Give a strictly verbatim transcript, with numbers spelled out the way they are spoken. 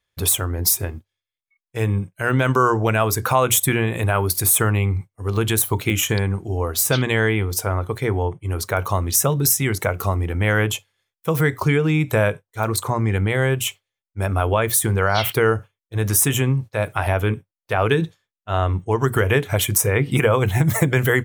discernments. And and I remember when I was a college student and I was discerning a religious vocation or seminary, it was kind of like, okay, well, you know, is God calling me to celibacy or is God calling me to marriage? I felt very clearly that God was calling me to marriage. Met my wife soon thereafter in a decision that I haven't doubted um, or regretted, I should say, you know, and have been very